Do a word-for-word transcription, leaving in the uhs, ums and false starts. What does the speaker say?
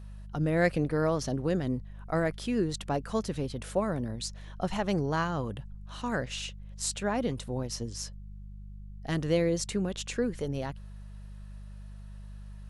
American girls and women are accused by cultivated foreigners of having loud, harsh, strident voices. And there is too much truth in the act.